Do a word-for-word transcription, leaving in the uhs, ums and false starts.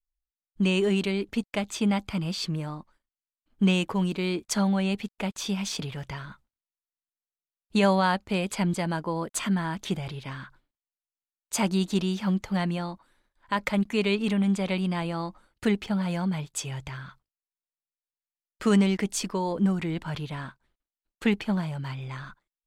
내 의를 빛같이 나타내시며 내 공의를 정오의 빛같이 하시리로다. 여호와 앞에 잠잠하고 참아 기다리라. 자기 길이 형통하며 악한 꾀를 이루는 자를 인하여 불평하여 말지어다. 분을 그치고 노를 버리라. 불평하여 말라.